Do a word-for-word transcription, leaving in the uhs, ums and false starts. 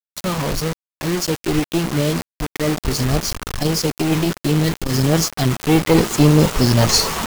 housing high security male pretrial prisoners, high security female prisoners, and pretrial female prisoners.